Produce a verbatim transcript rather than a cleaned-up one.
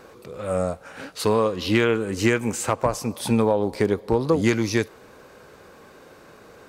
сол жердің сапасын түсініп алу керек болды. елу жеті